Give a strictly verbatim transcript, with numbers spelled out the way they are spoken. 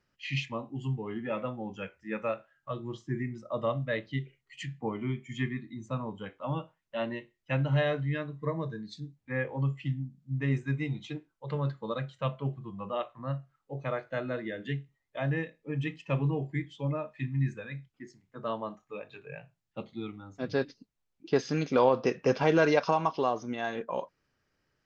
şişman, uzun boylu bir adam olacaktı. Ya da Hogwarts dediğimiz adam belki küçük boylu, cüce bir insan olacaktı. Ama yani kendi hayal dünyanı kuramadığın için ve onu filmde izlediğin için otomatik olarak kitapta okuduğunda da aklına o karakterler gelecek. Yani önce kitabını okuyup sonra filmini izlemek kesinlikle daha mantıklı bence de yani. Katılıyorum ben sana. Evet, evet. Kesinlikle o de- detayları yakalamak lazım yani. O